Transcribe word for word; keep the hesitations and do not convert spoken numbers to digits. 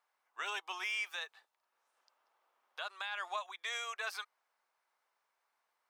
Really believe that doesn't matter what we do, doesn't